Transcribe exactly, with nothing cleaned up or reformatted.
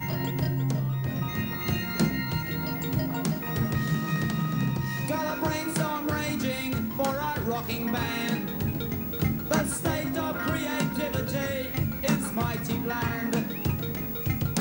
Got a brainstorm raging for a rocking band. The state of creativity is mighty bland.